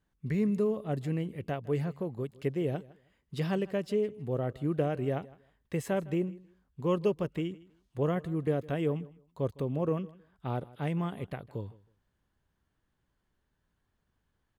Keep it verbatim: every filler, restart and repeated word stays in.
ᱵᱷᱤᱢ ᱫᱚ ᱚᱨᱡᱩᱱᱤᱡ ᱮᱴᱟᱜ ᱵᱚᱭᱦᱟ ᱠᱚ ᱜᱚᱡ ᱠᱮᱫᱮᱭᱟ, ᱡᱟᱦᱟᱸᱞᱮᱠᱟ ᱡᱮ ᱵᱚᱨᱟᱴᱭᱩᱰᱟ ᱨᱮᱭᱟᱜ ᱛᱮᱥᱟᱨ ᱫᱤᱱ ᱜᱚᱨᱫᱯᱚᱛᱤ, ᱵᱚᱨᱟᱴᱭᱩᱰᱟ ᱛᱟᱭᱚᱢ ᱠᱚᱨᱛᱚᱢᱚᱨᱱ ᱟᱨ ᱟᱭᱢᱟ ᱮᱴᱟᱜ ᱠᱚ ᱾